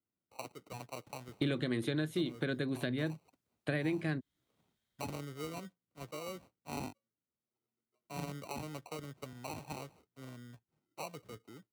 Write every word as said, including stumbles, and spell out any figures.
Y lo que mencionas, sí, pero ¿te gustaría traer en